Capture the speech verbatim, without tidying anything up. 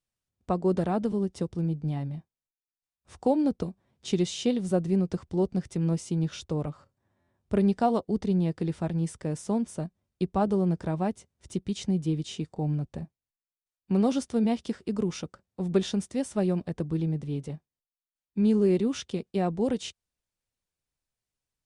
Погода радовала теплыми днями. В комнату, через щель в задвинутых плотных темно-синих шторах, проникало утреннее калифорнийское солнце и падало на кровать в типичной девичьей комнате. Множество мягких игрушек, в большинстве своем это были медведи. Милые рюшки и оборочки